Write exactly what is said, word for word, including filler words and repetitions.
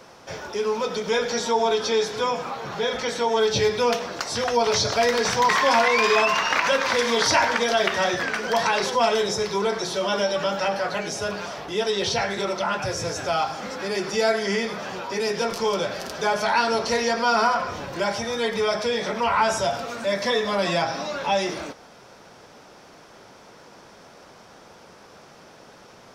إنه مدو بيلك سوى رجيستو بيلك سوى رجيستو سوى الشقين يسوسوا هاي اليوم ذكر الشعب جرايت هاي وحاسوا هاي الناس دولة الشمال هذا بنت هالك كان السن يري الشعب جرو قعدت هستا إن الديار يهين إن دلكوله دافعان وكي معها لكن إن الدباتين خنوع عسى كي مريا هاي